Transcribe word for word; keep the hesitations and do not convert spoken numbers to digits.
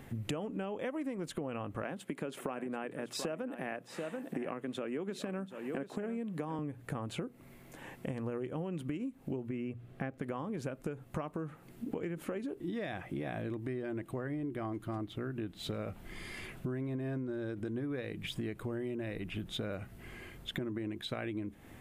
don't know everything that's going on, perhaps, because Friday night at seven at the Arkansas Yoga Center, an Aquarian Gong concert. And Larry Owensby will be at the Gong. Is that the proper way to phrase it? Yeah, yeah. It'll be an Aquarian Gong concert. It's uh, ringing in the, the new age, the Aquarian age. It's uh, it's going to be an exciting and